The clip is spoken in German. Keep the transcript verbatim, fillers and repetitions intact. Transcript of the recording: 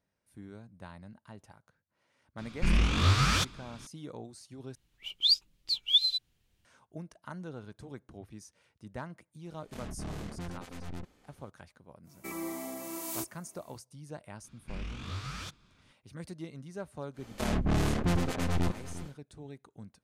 für deinen Alltag. Meine Gäste sind Politiker, C E Os, Juristen und andere Rhetorikprofis, die dank ihrer Überzeugungskraft erfolgreich geworden sind. Was kannst du aus dieser ersten Folge lernen? Ich möchte dir in dieser Folge die beiden Konzepte der heißen Rhetorik und